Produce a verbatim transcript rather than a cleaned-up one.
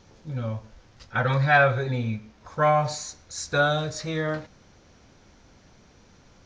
You know, I don't have any cross studs here.